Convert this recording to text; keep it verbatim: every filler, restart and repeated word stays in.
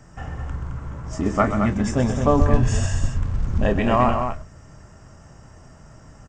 See if I can get this thing to focus. Maybe not.